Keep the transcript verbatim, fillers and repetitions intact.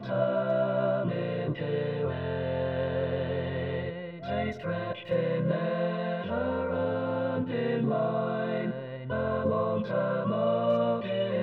turn into a, a stretched in leisure and in line, a long term